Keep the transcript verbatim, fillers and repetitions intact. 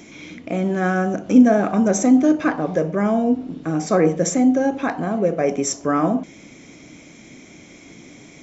And uh, in the on the center part of the brown, uh, sorry, the center part uh, whereby it is brown,